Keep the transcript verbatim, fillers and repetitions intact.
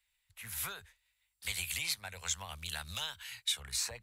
tu veux. Mais l'Église, malheureusement, a mis la main sur le sexe